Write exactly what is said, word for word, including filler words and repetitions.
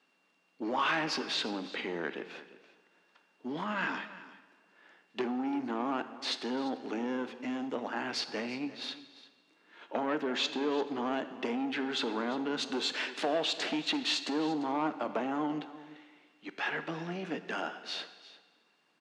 Why is it so imperative? Why? Do we not still live in the last days? Are there still not dangers around us? Does false teaching still not abound? You better believe it does.